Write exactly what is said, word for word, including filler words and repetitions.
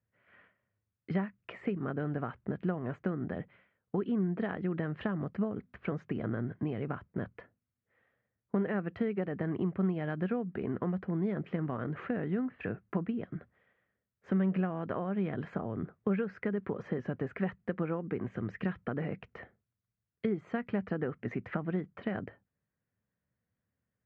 Jack simmade under vattnet långa stunder och Indra gjorde en framåtvolt från stenen ner i vattnet. Hon övertygade den imponerade Robin om att hon egentligen var en sjöjungfru på ben. Som en glad Ariel, sa hon, och ruskade på sig så att det skvätte på Robin som skrattade högt. Isa klättrade upp i sitt favoritträd.